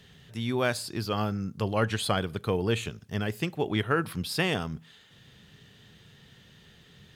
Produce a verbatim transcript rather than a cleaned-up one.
The U S is on the larger side of the coalition. And I think what we heard from Sam